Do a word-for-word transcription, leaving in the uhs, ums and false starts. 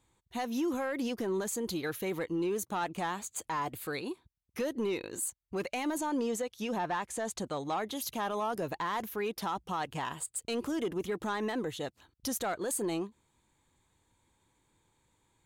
Have you heard you can listen to your favorite news podcasts ad-free? Good news. With Amazon Music, you have access to the largest catalog of ad-free top podcasts included with your Prime membership. To start listening,